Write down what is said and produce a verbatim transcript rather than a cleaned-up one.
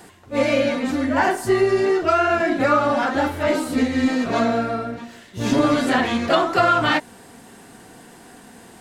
Et je vous l'assure, il y aura de la fraîcheur. Je vous invite encore à